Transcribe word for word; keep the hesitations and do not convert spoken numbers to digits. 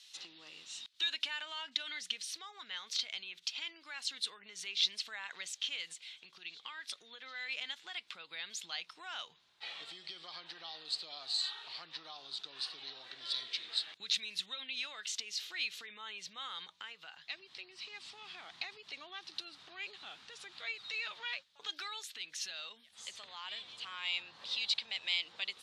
ways. Through the catalog, donors give small amounts to any of ten grassroots organizations for at-risk kids, including arts, literary, and athletic programs like Row. If you give one hundred dollars to us, one hundred dollars goes to the organizations. Which means Row New York stays free for Imani's mom, Iva. Everything is here for her. Everything. All I have to do is bring her. That's a great deal, right? Well, the girls think so. It's a lot of time, huge commitment, but it's